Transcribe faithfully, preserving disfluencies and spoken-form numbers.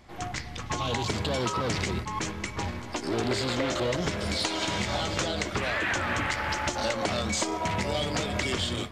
Hi, this is Gary Crosby. Well, this is Rico. I'm Johnny Clark. I'm on a lot of medication.